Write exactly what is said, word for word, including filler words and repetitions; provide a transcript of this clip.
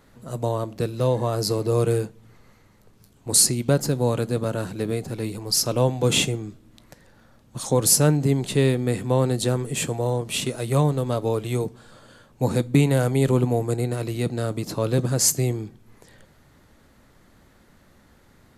ابا عبدالله و عزادار مصیبت وارده بر اهل بیت علیهم السلام باشیم و خرسندیم که مهمان جمع شما شیعیان و موالی و محبین امیرالمؤمنین علی ابن ابی طالب هستیم.